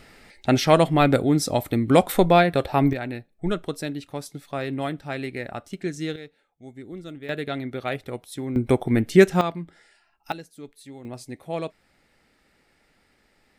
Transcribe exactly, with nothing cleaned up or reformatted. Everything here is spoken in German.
dann schau doch mal bei uns auf dem Blog vorbei. Dort haben wir eine hundertprozentig kostenfreie, neunteilige Artikelserie, wo wir unseren Werdegang im Bereich der Optionen dokumentiert haben. Alles zur Option, was ist eine Call-Option,